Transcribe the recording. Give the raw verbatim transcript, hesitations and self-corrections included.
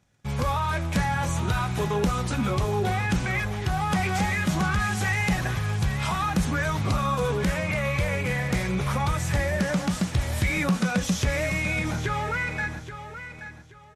Broadcast live for the world to know. Haters rising, hearts will glow. Yeah, yeah, yeah, yeah. In the crosshairs, feel the shame.